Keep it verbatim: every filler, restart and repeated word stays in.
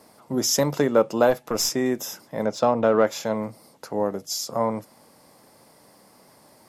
We simply let life proceed in its own direction toward its own